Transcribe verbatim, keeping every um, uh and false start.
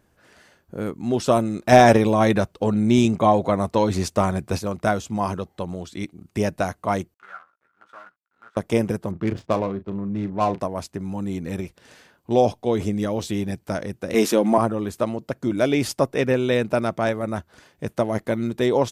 musan äärilaidat on niin kaukana toisistaan, että se on täys mahdottomuus tietää kaikkea. Genret on pirstaloitunut niin valtavasti moniin eri lohkoihin ja osiin, että, että ei se ole mahdollista, mutta kyllä listat edelleen tänä päivänä, että vaikka ne nyt ei